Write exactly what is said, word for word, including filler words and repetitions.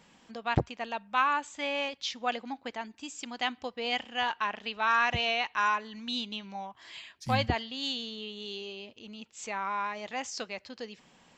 Quando parti dalla base ci vuole comunque tantissimo tempo per arrivare al minimo, poi Sì. da lì inizia il resto che è tutto difficile.